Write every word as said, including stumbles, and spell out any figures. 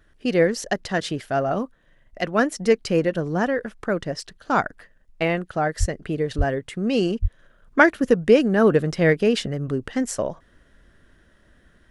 Peters, a touchy fellow, at once dictated a letter of protest to Clark, and Clark sent Peters' letter to me, marked with a big note of interrogation in blue pencil.